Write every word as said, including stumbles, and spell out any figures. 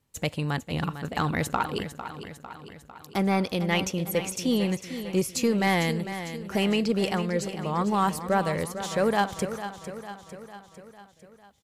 making money off of Elmer's body. And then in nineteen sixteen, these two men, claiming to be Elmer's long-lost brothers, showed up to